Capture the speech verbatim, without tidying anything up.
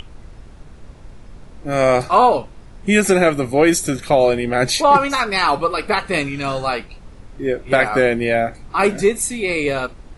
Uh, oh. He doesn't have the voice to call any matches. Well, I mean, not now, but like back then, you know, like... Yeah, back yeah. then, yeah. I did see a... Uh,